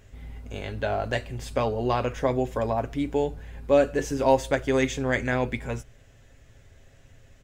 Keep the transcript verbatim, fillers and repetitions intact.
and uh, that can spell a lot of trouble for a lot of people. But this is all speculation right now because